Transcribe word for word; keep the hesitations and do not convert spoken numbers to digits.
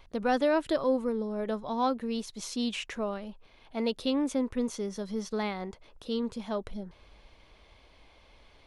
the brother of the overlord of all Greece, besieged Troy, and the kings and princes of his land came to help him.